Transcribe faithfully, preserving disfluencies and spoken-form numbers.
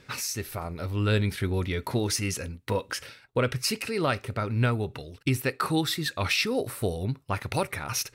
massive fan of learning through audio courses and books. What I particularly like about Knowable is that courses are short form, like a podcast,